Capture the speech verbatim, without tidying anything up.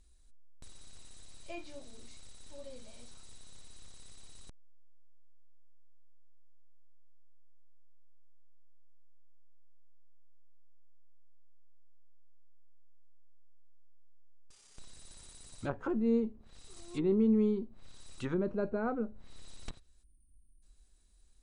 Et du rouge pour les lèvres. Mercredi, il est minuit. Tu veux mettre la table ?